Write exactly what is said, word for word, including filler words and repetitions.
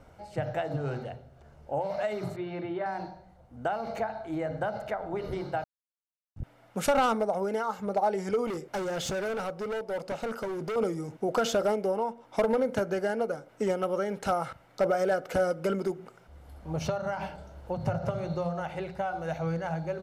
shaqadooda oo ay fiiriyaan dalka iyo dadka wixii musharaxa madaxweyne Axmed Cali Hilowle ayaa sheegay in haddii loo doorto xilka uu doonayo uu ka shaqayn doono horumarinta deegaanada iyo nabadeynta qabaa'ilka Galmudug musharax u tartami doona xilka madaxweynaha